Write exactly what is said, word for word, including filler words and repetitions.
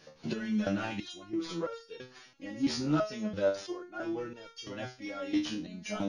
during the nineties when he was arrested, and he's nothing of that sort. And I learned that through an F B I agent named John